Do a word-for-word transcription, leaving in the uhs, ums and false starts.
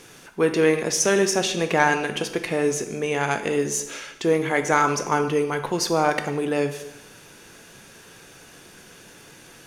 We're doing a solo session again, just because Mia is doing her exams, I'm doing my coursework, and we live